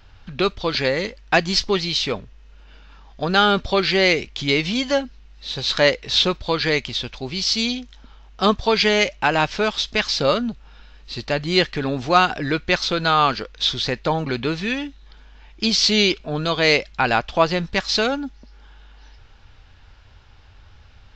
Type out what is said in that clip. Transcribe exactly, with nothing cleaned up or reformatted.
de projet à disposition. On a un projet qui est vide, ce serait ce projet qui se trouve ici, un projet à la first person, c'est-à-dire que l'on voit le personnage sous cet angle de vue. Ici, on aurait à la troisième personne.